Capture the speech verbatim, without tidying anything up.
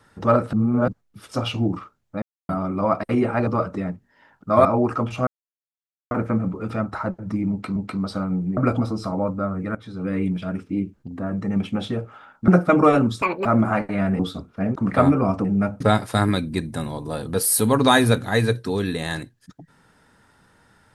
اتولد في في تسع شهور، فاهم؟ اللي هو اي حاجه ده وقت يعني. اللي هو اول كام شهر فاهم فاهم تحدي، ممكن ممكن مثلا يقابلك مثلا صعوبات بقى، ما يجيلكش زباين مش عارف ايه، ده الدنيا مش ماشيه. عندك فاهم رؤيه المستقبل اهم حاجه يعني، توصل فاهم اه، مكمل وهتبقى انك. فا- فاهمك جدا والله. بس برضه عايزك عايزك تقول لي يعني،